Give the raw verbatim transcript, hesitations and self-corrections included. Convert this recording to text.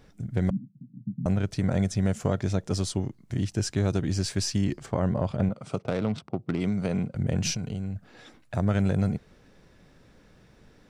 Wenn man andere Themen eingeht, Sie haben ja vorher gesagt, also so wie ich das gehört habe, ist es für Sie vor allem auch ein Verteilungsproblem, wenn Menschen in ärmeren Ländern